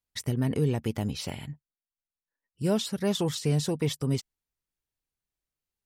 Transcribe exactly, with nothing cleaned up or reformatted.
järjestelmän ylläpitämiseen. Jos resurssien supistumis